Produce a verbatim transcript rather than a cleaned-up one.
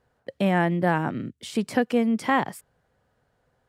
and um, she took in Tess.